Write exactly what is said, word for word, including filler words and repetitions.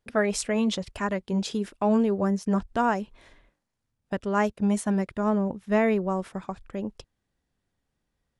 very strange that Cadoc-in-Chief only ones not die, but like Missa MacDonald very well for hot drink.